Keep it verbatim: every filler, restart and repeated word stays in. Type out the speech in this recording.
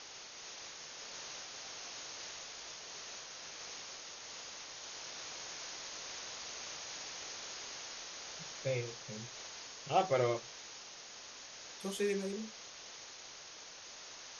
Ok, ok. Ah, pero. Tú sí, dime, dime.